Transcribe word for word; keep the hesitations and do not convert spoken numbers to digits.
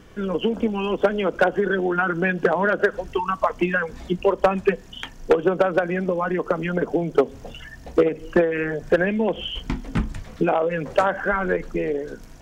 en los últimos dos años casi regularmente. Ahora se juntó una partida importante, por eso están saliendo varios camiones juntos. Este, tenemos la ventaja de que